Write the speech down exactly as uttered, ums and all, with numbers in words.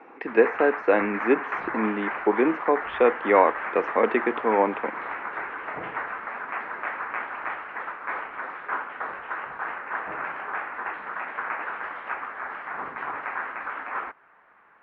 deshalb seinen Sitz in die Provinzhauptstadt York, das heutige Toronto.